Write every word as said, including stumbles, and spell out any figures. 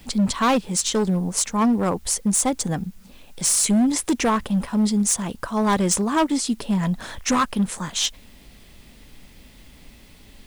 and tied his children with strong ropes, and said to them, "As soon as the Draken comes in sight, call out as loud as you can, 'Drakenflesh!'